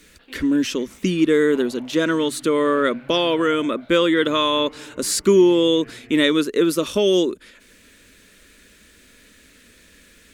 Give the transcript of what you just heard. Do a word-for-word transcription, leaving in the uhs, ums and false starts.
commercial theater, there was a general store, a ballroom, a billiard hall, a school. You know, it was it was the whole